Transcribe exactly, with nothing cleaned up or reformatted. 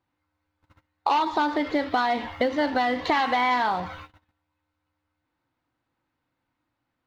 All songs written by Isabelle Kamel.